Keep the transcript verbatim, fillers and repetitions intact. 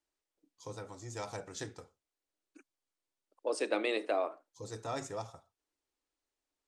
José Alfonsín se baja del proyecto. José también estaba. José estaba y se baja.